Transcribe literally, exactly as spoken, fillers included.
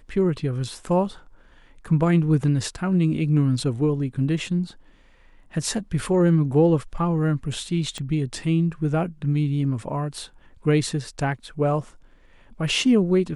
purity of his thought, combined with an astounding ignorance of worldly conditions, had set before him a goal of power and prestige to be attained without the medium of arts, graces, tact, wealth, by sheer weight